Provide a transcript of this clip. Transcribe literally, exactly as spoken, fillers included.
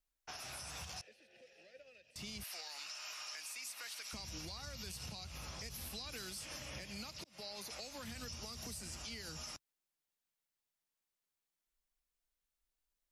This is put right on a tee for him. And see Svechnikov wire this puck. It flutters and knuckleballs over Henrik Lundqvist's ear.